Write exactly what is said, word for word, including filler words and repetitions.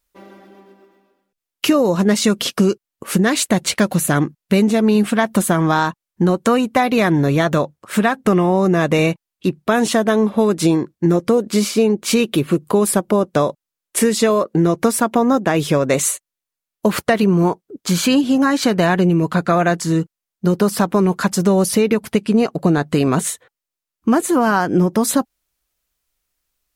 今日お話を聞く船下千佳子さん、ベンジャミン・フラットさんは、能登イタリアンの宿、フラットのオーナーで、一般社団法人能登地震地域復興サポート、通称能登サポの代表です。お二人も地震被害者であるにもかかわらず、能登サポの活動を精力的に行っています。まずは能登サポ